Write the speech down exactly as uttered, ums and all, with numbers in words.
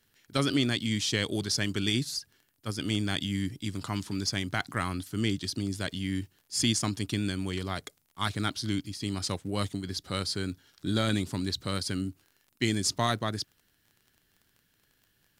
It doesn't mean that you share all the same beliefs. It doesn't mean that you even come from the same background. For me, it just means that you see something in them where you're like, I can absolutely see myself working with this person, learning from this person, being inspired by this.